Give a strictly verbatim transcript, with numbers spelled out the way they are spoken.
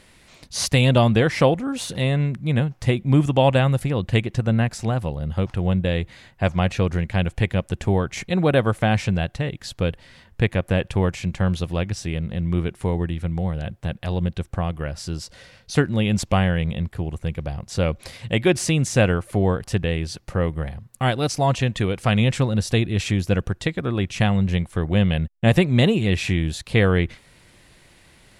stand on their shoulders and, you know, take move the ball down the field, take it to the next level, and hope to one day have my children kind of pick up the torch in whatever fashion that takes, but pick up that torch in terms of legacy and, and move it forward even more. That that element of progress is certainly inspiring and cool to think about. So a good scene setter for today's program. All right, let's launch into it. Financial and estate issues that are particularly challenging for women. And I think many issues carry